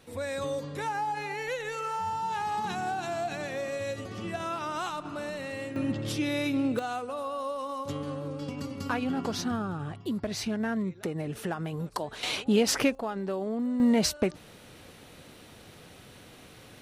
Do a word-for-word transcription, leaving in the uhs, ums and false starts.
Feo que llamen chingalo. Hay una cosa impresionante en el flamenco, y es que cuando un espectáculo